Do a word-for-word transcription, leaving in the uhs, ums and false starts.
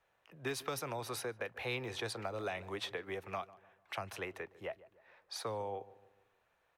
This person also said that pain is just another language that we have not translated yet. So